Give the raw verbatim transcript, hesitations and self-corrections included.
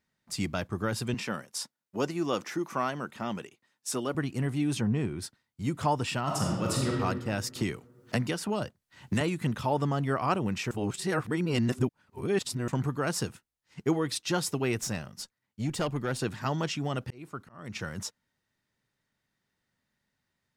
To you by Progressive Insurance. Whether you love true crime or comedy, celebrity interviews or news, you call the shots on what's in your podcast queue. And guess what? Now you can call them on your auto insurance from Progressive. It works just the way it sounds. You tell Progressive how much you want to pay for car insurance,